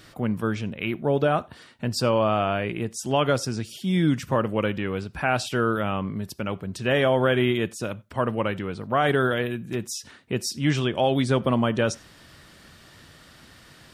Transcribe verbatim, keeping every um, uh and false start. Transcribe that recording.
when version eight rolled out. And so uh, it's Logos is a huge part of what I do as a pastor. Um, it's been open today already. It's a part of what I do as a writer. It, it's it's usually always open on my desk.